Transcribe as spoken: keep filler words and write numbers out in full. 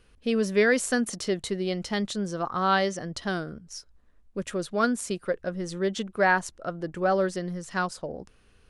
He was very sensitive to the intentions of eyes and tones, which was one secret of his rigid grasp of the dwellers in his household.